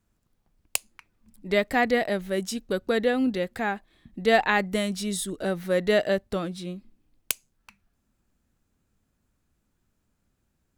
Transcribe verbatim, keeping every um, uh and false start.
Ɖeka ɖe eve dzi kpekpeɖeŋu ɖeka ɖe ade dzi zu eve ɖe etɔ̃ dzi.